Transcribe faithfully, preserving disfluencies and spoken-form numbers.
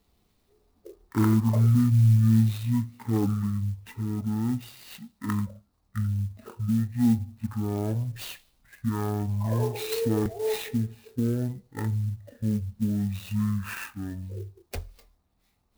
Early musical interests included drums, piano, saxophone, and composition.